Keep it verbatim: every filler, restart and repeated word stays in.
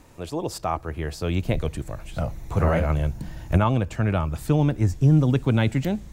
There's a little stopper here, so you can't go too far. Just oh, put it right, right on in. And now I'm going to turn it on. The filament is in the liquid nitrogen.